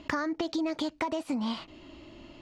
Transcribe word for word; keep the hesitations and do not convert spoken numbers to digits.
完璧な結果ですね。